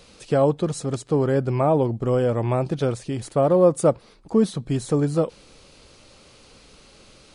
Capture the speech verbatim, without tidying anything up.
je autor svrstao u red malog broja romantičarskih stvaralaca koji su pisali za